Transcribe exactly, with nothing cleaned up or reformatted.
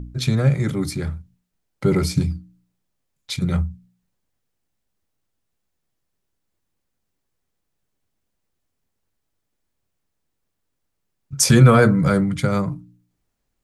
China y Rusia, pero sí, China. Sí, no, hay, hay mucha.